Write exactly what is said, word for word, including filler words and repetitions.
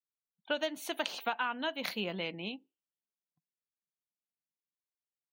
Roedd e'n sefyllfa anodd i chi eleni.